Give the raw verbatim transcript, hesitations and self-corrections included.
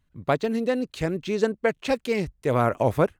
بچن ہٕنٛدٮ۪ن کھٮ۪نہٕ چیٖزن پٮ۪ٹھ چھا کینٛہہ تہٚوہار آفر؟